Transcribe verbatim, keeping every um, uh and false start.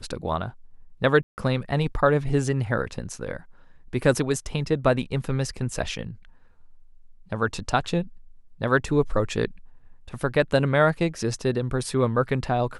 Iguana, never claim any part of his inheritance there, because it was tainted by the infamous concession. Never to touch it, never to approach it, to forget that America existed and pursue a mercantile